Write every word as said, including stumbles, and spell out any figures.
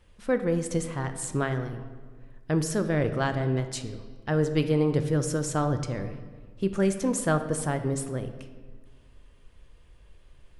Fred raised his hat, smiling. I'm so very glad I met you. I was beginning to feel so solitary. He placed himself beside Miss Lake.